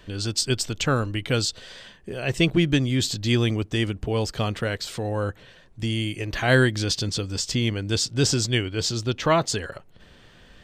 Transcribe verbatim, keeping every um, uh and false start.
is it's it's the term, because I think we've been used to dealing with David Poile's contracts for the entire existence of this team, and this this is new. This is the Trotz era.